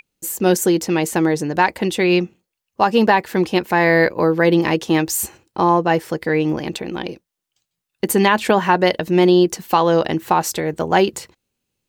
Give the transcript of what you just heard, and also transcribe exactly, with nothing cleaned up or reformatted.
mostly to my summers in the backcountry, walking back from campfire, or writing iCamps, all by flickering lantern light. It's a natural habit of many to follow and foster the light,